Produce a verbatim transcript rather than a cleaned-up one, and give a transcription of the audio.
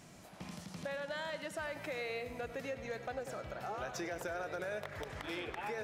Pero nada, ellos saben que no tenían nivel para nosotras. Las chicas se van a tener que